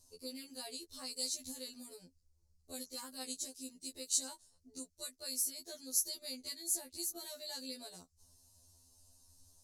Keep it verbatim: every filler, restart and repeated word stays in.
Second hand गाडी फायद्याची ठरेल म्हणून, पण त्या गाडीच्या किमतीपेक्षा दुप्पट पैसे तर नुसते मेंटेनन्स साठीच भरावे लागले मला.